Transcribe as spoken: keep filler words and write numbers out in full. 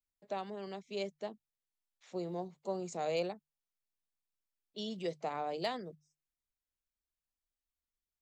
estábamos en una fiesta, fuimos con Isabela y yo estaba bailando.